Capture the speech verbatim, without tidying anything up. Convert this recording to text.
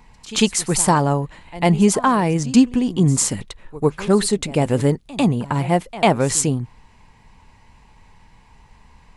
cheeks were sallow, and his eyes, deeply inset, were closer together than any I have ever seen.